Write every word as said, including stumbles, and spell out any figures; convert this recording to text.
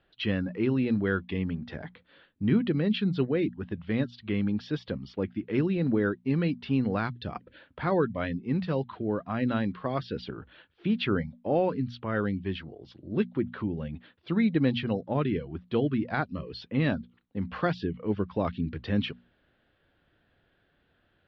Gen Alienware Gaming Tech. New dimensions await with advanced gaming systems like the Alienware M eighteen laptop, powered by an Intel Core i nine processor, featuring awe-inspiring visuals, liquid cooling, three-dimensional audio with Dolby Atmos, and impressive overclocking potential.